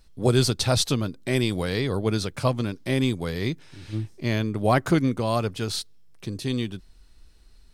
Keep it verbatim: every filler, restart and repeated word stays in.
what is a testament anyway, or what is a covenant anyway, mm-hmm. and why couldn't God have just continued to